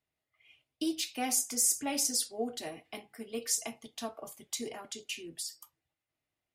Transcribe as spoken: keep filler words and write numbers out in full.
Each gas displaces water and collects at the top of the two outer tubes.